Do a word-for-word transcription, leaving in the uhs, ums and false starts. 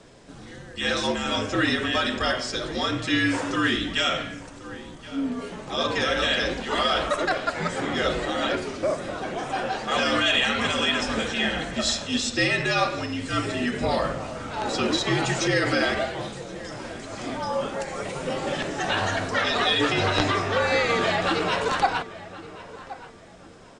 Yes, no, three. Everybody practice that. One, two, three, go. Okay, okay. All right. Here we go. All right. Are we ready? I'm going to lead us to the piano. You, you stand up when you come to your part. So scoot your chair back. And, and if you,